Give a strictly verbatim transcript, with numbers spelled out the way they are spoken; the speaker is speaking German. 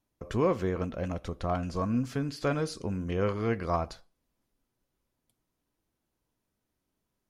Temperatur während einer totalen Sonnenfinsternis um mehrere Grad.